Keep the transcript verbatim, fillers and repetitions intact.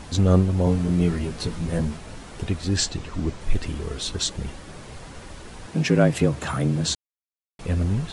is none among the myriads of men that existed who would pity or assist me. And should I feel kindness? Enemies?